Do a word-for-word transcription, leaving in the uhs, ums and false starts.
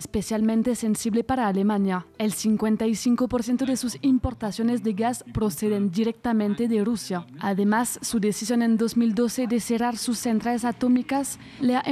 especialmente sensible para Alemania. El cincuenta y cinco por ciento de sus importaciones de gas proceden directamente de Rusia. Además, su decisión en dos mil doce de cerrar sus centrales atómicas le ha